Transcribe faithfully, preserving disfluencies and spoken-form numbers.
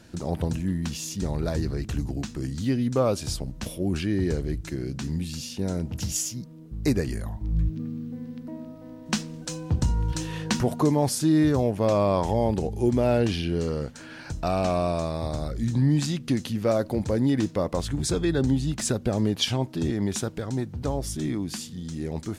Entendu ici en live avec le groupe Yiriba, c'est son projet avec des musiciens d'ici et d'ailleurs. Pour commencer, on va rendre hommage à une musique qui va accompagner les pas. Parce que vous savez, la musique, ça permet de chanter, mais ça permet de danser aussi. Et on peut